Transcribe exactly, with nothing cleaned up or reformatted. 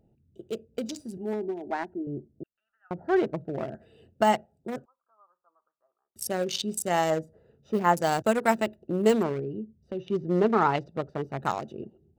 it, it just is more and more wacky. I've heard it before, but let's go over some of her statements. So she says she has a photographic memory, so she's memorized books on psychology.